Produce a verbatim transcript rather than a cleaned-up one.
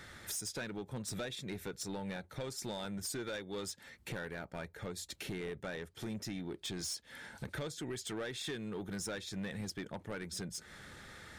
sustainable conservation efforts along our coastline. The survey was carried out by Coast Care Bay of Plenty, which is a coastal restoration organisation that has been operating since